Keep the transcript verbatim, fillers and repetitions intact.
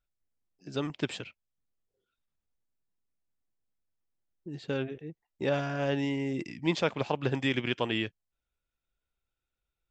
زم تبشر. شا- يعني مين شارك بالحرب الهندية البريطانية؟